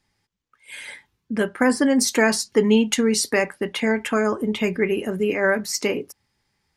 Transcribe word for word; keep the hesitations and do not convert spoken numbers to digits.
The President stressed the need to respect the territorial integrity of the Arab states.